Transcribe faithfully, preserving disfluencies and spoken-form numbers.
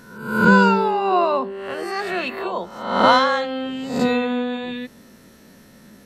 Oh, this is really cool. One, two.